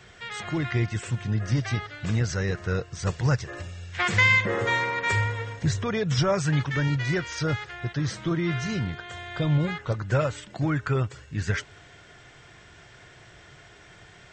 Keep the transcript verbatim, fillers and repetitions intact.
Сколько эти сукины дети мне за это заплатят? История джаза, никуда не деться. Это история денег. Кому, когда, сколько и за что.